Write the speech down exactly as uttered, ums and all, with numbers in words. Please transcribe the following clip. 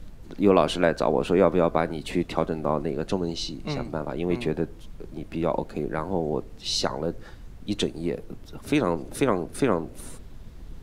有老师来找我说要不要把你去调整到那个中文系，想办法，因为觉得你比较 OK。然后我想了一整夜，非常非常非常